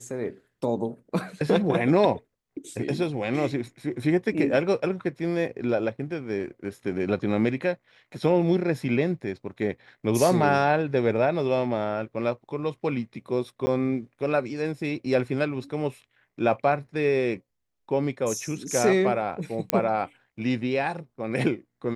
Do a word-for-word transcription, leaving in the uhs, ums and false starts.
de todo. Eso es bueno. e- Eso Sí. es bueno. Sí, fí- fíjate que Y algo, algo que tiene la, la gente de, este, de Latinoamérica, que somos muy resilientes, porque nos va sí, mal, de verdad nos va mal, con la, con los políticos, con, con la vida en sí, y al final buscamos la parte cómica o s- chusca sí. para, como para lidiar con él,